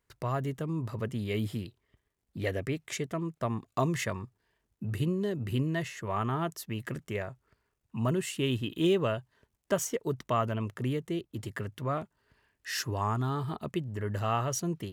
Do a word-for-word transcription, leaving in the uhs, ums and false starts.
उत्पादितं भवति यैः यदपेक्षितं तम् अंशं भिन्नभिन्नश्वानात् स्वीकृत्य मनुष्यैः एव तस्य उत्पादनं क्रियते इति कृत्वा श्वानाः अपि दृढाः सन्ति